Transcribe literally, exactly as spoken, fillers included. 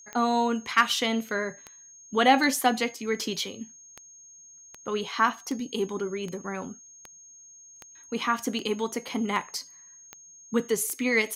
own passion for whatever subject you were teaching. But we have to be able to read the room. We have to be able to connect with the spirits